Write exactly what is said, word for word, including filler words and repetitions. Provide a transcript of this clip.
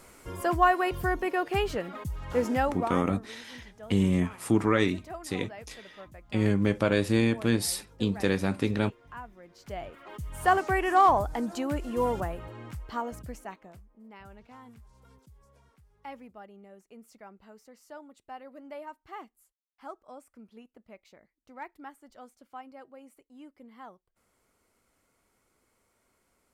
So why wait for a big occasion? There's no puta, ¿verdad? Eh, Full Ready, sí. Eh, me parece pues interesante en gran. Celebrate it all and do it your way. Palace Prosecco, now and again. Everybody knows Instagram posts are so much better when they have pets. Help us complete the picture. Direct message us to find out ways that you can help.